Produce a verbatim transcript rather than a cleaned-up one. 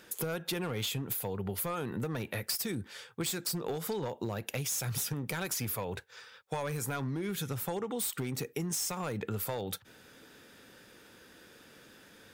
third generation foldable phone, the Mate X two, which looks an awful lot like a Samsung Galaxy Fold. Huawei has now moved the foldable screen to inside the Fold.